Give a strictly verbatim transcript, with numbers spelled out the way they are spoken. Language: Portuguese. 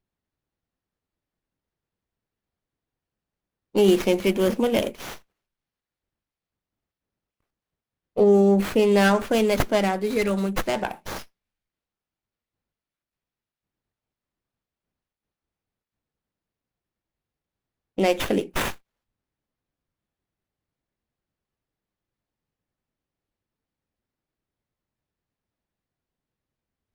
Isso, entre duas mulheres. O final foi inesperado e gerou muitos debates. Netflix.